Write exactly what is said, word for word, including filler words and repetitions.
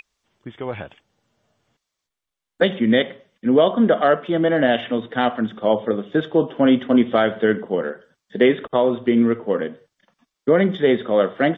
Please go ahead. Thank you, Nick, and welcome to R P M International's conference call for the fiscal twenty twenty-five third quarter. Today's call is being recorded. Joining today's call are Frank